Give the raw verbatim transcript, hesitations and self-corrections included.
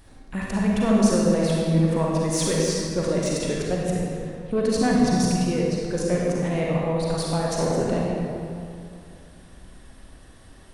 After having torn the silver lace from the uniforms of his Swiss, because lace is too expensive, he will dismount his musketeers, because every any of a horse costs five sols a day.